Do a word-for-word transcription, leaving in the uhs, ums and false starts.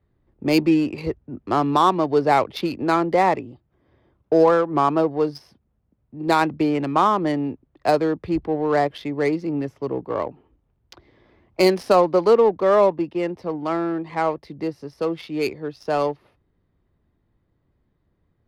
Maybe uh, mama was out cheating on daddy, or mama was not being a mom and other people were actually raising this little girl. And so the little girl began to learn how to disassociate herself